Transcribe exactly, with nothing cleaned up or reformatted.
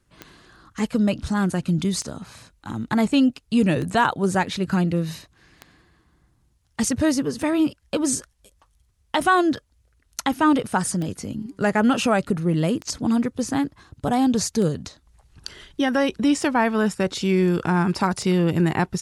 I can make plans, I can do stuff. Um, and I think, you know, that was actually kind of, I suppose it was very, it was, I found, I found it fascinating. Like, I'm not sure I could relate one hundred percent, but I understood. Yeah, the, these survivalists that you um, talked to in the episode,